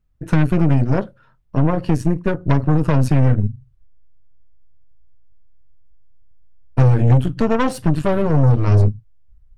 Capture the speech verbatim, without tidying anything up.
tayfa da değiller. Ama kesinlikle bakmanı tavsiye ederim. Ee, YouTube'da da var, Spotify'da da olmaları lazım.